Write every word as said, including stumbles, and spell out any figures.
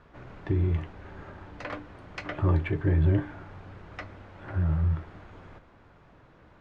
the electric razor. Um,